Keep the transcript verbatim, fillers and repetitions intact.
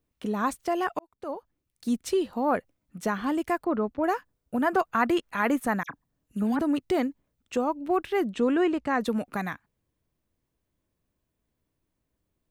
ᱠᱞᱟᱥ ᱪᱟᱞᱟᱜ ᱚᱠᱛᱚ ᱠᱤᱪᱷᱤ ᱦᱚᱲ ᱡᱟᱦᱟᱸ ᱞᱮᱠᱟ ᱠᱚ ᱨᱚᱯᱚᱲᱟ ᱚᱱᱟ ᱫᱚ ᱟᱹᱰᱤ ᱟᱹᱲᱤᱥᱟᱱᱟᱜ ᱾ ᱱᱚᱶᱟ ᱫᱚ ᱢᱤᱫᱴᱟᱝ ᱪᱚᱠᱵᱳᱨᱰ ᱨᱮ ᱡᱳᱞᱳᱭ ᱞᱮᱠᱟ ᱟᱸᱡᱚᱢᱚᱜ ᱠᱟᱱᱟ ᱾